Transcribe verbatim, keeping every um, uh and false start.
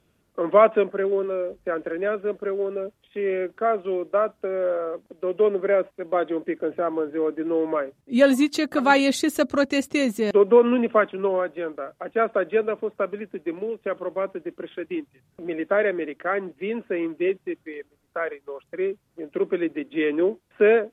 învață împreună, se antrenează împreună și cazul dat, Dodon vrea să se bage un pic în seamă în ziua din nouă mai. El zice că va ieși să protesteze. Dodon nu ne face nouă agenda. Această agenda a fost stabilită de mult și aprobată de președinte. Militarii americani vin să învețe pe militarii noștri din trupele de geniu să